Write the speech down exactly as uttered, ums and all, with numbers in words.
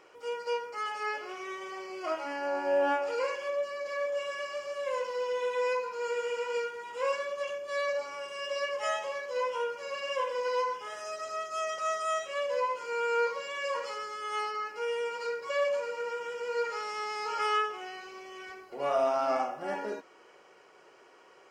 Wah,